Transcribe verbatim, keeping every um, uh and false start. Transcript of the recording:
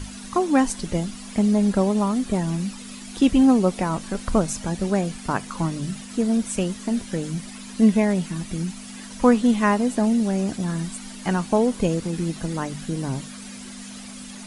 "I'll rest a bit and then go along down, keeping a lookout for Puss by the way," thought Corny, feeling safe and free, and very happy, for he had his own way at last, and a whole day to lead the life he loved.